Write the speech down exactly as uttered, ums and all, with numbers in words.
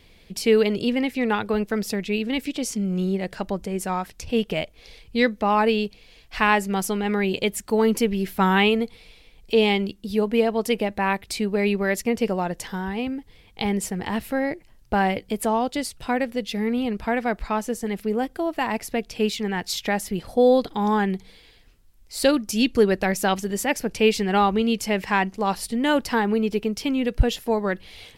too. And even if you're not going from surgery, even if you just need a couple days off, take it. Your body has muscle memory. It's going to be fine, and you'll be able to get back to where you were. It's going to take a lot of time and some effort, but it's all just part of the journey and part of our process. And if we let go of that expectation and that stress, we hold on so deeply with ourselves to this expectation that, oh, we need to have had lost no time. We need to continue to push forward.